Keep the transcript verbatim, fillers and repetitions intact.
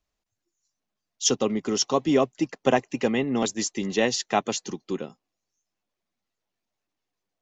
Sota el microscopi òptic pràcticament no es distingeix cap estructura.